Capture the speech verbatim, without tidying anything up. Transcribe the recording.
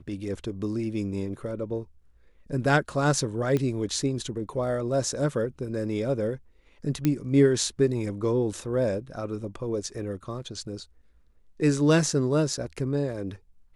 happy gift of believing the incredible. And that class of writing which seems to require less effort than any other, and to be a mere spinning of gold thread out of the poet's inner consciousness, is less and less at command.